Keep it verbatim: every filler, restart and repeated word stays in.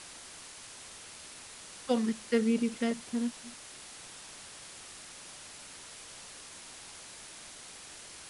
Come ti devi riflettere?